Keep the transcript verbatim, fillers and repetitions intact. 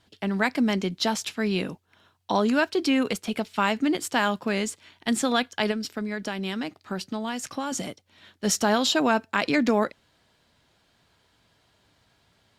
and recommended just for you. All you have to do is take a five-minute style quiz and select items from your dynamic, personalized closet. The styles show up at your door